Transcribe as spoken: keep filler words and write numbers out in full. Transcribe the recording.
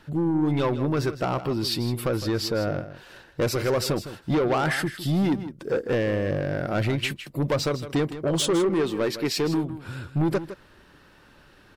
em algumas etapas, assim, fazer essa, essa relação. E eu acho que é, a gente, com o passar do tempo, ou sou eu mesmo, vai esquecendo muita